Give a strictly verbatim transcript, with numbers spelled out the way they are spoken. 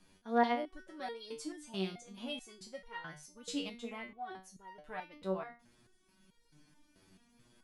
Aladdin put the money into his hands and hastened to the palace, which he entered at once by the private door.